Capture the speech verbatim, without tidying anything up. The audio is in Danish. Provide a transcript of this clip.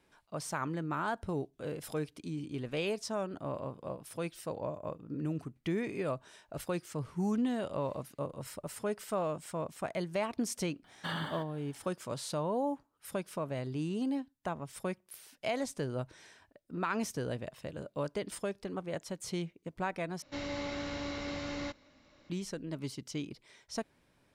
at samle meget på øh, frygt i elevatoren, og, og, og frygt for, at og nogen kunne dø, og, og frygt for hunde, og, og, og, og frygt for, for, for alverdens ting, og øh, frygt for at sove, frygt for at være alene. Der var frygt alle steder, mange steder i hvert fald, og den frygt, den var ved at tage til. Jeg plejer gerne at blive sådan en nervøsitet. Så